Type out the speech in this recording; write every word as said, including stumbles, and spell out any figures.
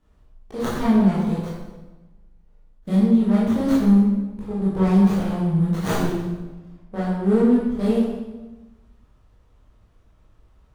This time method. Then you went to his room, pulled the blinds down and went to sleep, while Ruby played